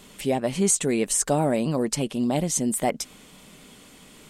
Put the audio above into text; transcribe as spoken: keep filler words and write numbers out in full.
If you have a history of scarring or taking medicines that